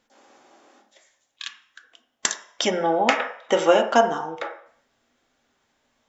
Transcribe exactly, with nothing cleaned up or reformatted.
кино тв канал